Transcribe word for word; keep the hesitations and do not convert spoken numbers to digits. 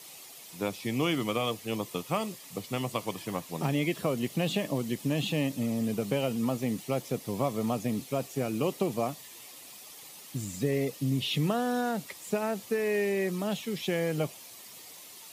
והשינוי במדד המחירים לצרכן ב-שנים עשר חודשים האחרונים. אני אגיד לך, עוד לפני ש, עוד לפני שנדבר על מה זה אינפלציה טובה ומה זה אינפלציה לא טובה, זה נשמע קצת משהו של...